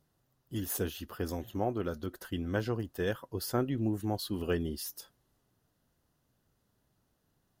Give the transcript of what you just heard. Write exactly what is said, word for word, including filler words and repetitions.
Il s'agit présentement de la doctrine majoritaire au sein du mouvement souverainiste.